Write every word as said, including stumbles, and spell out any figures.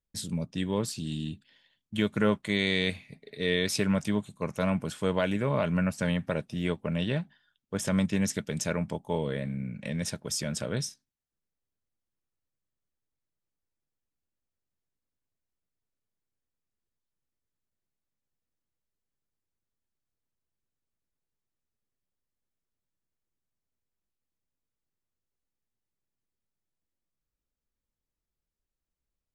sus motivos y yo creo que eh, si el motivo que cortaron pues fue válido, al menos también para ti o con ella, pues también tienes que pensar un poco en, en esa cuestión, ¿sabes?